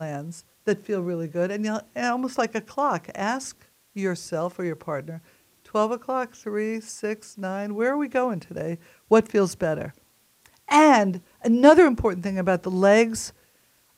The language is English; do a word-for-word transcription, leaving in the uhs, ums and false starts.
plans that feel really good. And you'll, almost like a clock, ask yourself or your partner, twelve o'clock, three, six, nine, where are we going today? What feels better? And another important thing about the legs,